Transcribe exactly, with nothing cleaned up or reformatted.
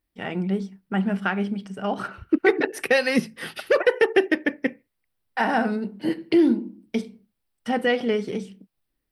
Ja, eigentlich. Manchmal frage ich mich das auch. Das kenne ich. Ähm, ich tatsächlich, ich